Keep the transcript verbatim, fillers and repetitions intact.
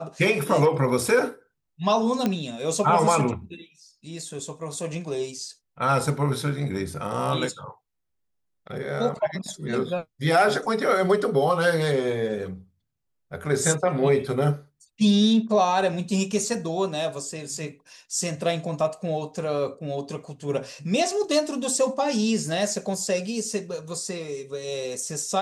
Quem que falou para você? Uma aluna minha. Eu sou Ah, um professor de aluno. inglês. Isso, eu sou professor de inglês. Ah, você é professor de inglês. Ah, Isso. legal. Aí É, Pô, é cara, isso mesmo. legal. Viagem é muito, é muito bom, né? É, acrescenta muito, né? Sim, claro, é muito enriquecedor, né? Você, você, você entrar em contato com outra, com outra cultura, mesmo dentro do seu país, né? Você consegue, você, você, é, você sai